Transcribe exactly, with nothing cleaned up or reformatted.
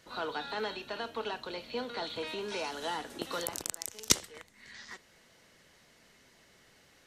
holgazana editada por la colección Calcetín de Algar y con la